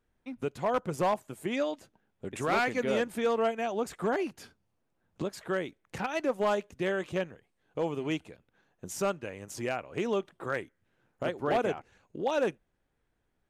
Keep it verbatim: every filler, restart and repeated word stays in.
The tarp is off the field. They're it's dragging the infield right now. It looks great. It looks great. Kind of like Derrick Henry over the weekend and Sunday in Seattle. He looked great. Right? What a what a